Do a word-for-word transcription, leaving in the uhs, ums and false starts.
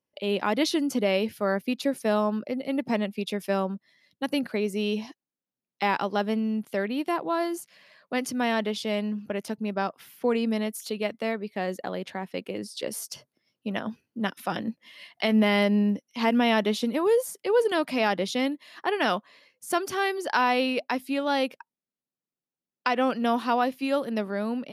a audition today for a feature film, an independent feature film, nothing crazy. At eleven thirty that was, went to my audition, but it took me about forty minutes to get there because L A traffic is just, you know, not fun. And then had my audition. It was it was an okay audition. I don't know. Sometimes I I feel like I don't know how I feel in the room,